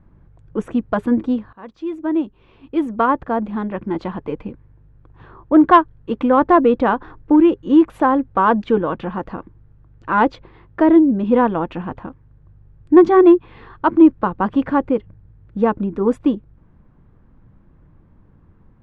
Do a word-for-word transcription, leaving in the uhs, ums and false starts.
उसकी पसंद की हर चीज़ बने, इस बात का ध्यान रखना चाहते थे। उनका इकलौता बेटा पूरे एक साल बाद जो लौट रहा था, आज करण मेहरा लौट रहा था। न जाने अपने पापा की खातिर या अपनी दोस्ती।